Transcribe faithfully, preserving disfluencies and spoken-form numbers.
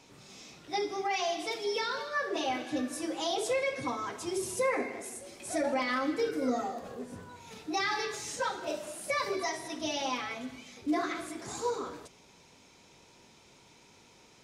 The graves of young Americans who answered a call to service surround the globe. Now the trumpet summons us again, not as a call